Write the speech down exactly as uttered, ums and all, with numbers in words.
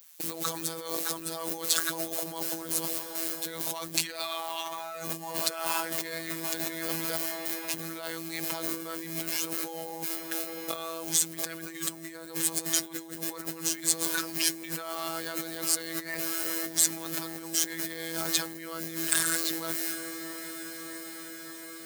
너무 감사하고 감사하고 착하고 고맙고 그래서 제가 과기야 고맙다 이렇게 얘기를 합니다. 김유라 형님, 박은나님도 주셨고 아, 웃음 비타민은 유통기한이 없어서 투구되고 효과를 볼 수 있어서 강추입니다. 약은 약사에게, 웃음은 박명수에게, 아, 장미화님 정말